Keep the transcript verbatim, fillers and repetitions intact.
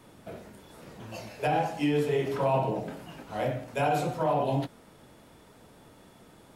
That is a problem, right? That is a problem.